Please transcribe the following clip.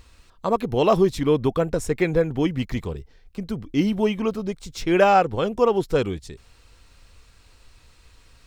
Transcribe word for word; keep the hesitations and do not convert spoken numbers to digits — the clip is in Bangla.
আমাকে বলা হয়েছিল দোকানটা সেকেন্ড হ্যান্ড বই বিক্রি করে, কিন্তু এই বইগুলো তো দেখছি ছেঁড়া আর ভয়ঙ্কর অবস্থায় রয়েছে।